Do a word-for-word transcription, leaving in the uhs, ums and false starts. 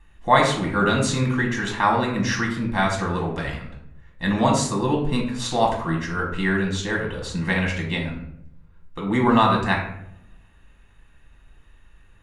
Twice we heard unseen creatures howling and shrieking past our little band, and once the little pink sloth creature appeared and stared at us and vanished again. But we were not attacked.